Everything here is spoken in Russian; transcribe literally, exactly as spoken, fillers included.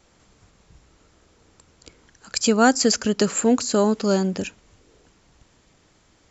активация скрытых функций outlander